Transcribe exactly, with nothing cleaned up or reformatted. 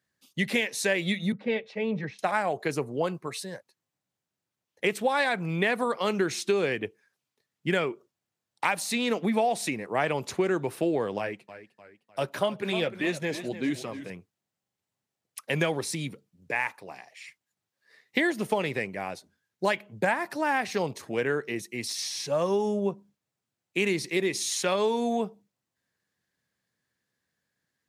You can't say you, you can't change your style because of one percent. It's why I've never understood, you know, I've seen, we've all seen it, right? On Twitter before, like, like, like a company, a, company, a business, a business will do will something do and they'll receive backlash. Here's the funny thing, guys. Like, backlash on Twitter is, is so, it is, it is so